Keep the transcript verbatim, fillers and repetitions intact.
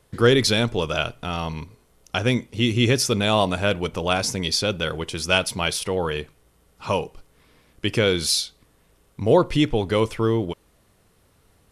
Great example of that. Um, I think he, he hits the nail on the head with the last thing he said there, which is, that's my story, hope. Because more people go through